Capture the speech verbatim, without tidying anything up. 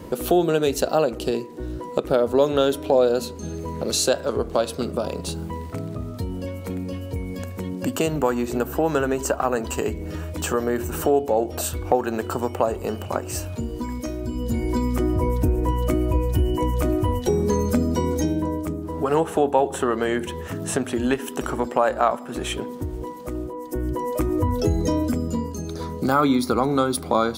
a four millimeter Allen key, a pair of long nose pliers and a set of replacement vanes. Begin by using the four millimeter Allen key to remove the four bolts holding the cover plate in place. When all four bolts are removed, simply lift the cover plate out of position. Now use the long nose pliers